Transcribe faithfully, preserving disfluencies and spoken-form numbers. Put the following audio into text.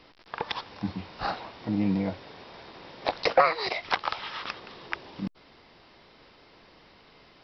nhìn đi rồi.